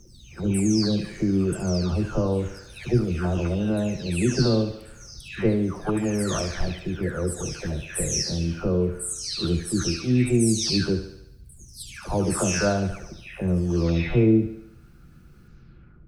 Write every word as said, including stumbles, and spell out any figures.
When we went to um, hotel, I think it was Madalena in Mykonos, they coordinated our taxi to the airport the next day. And so it was super easy. We just called the front desk and we were on paid.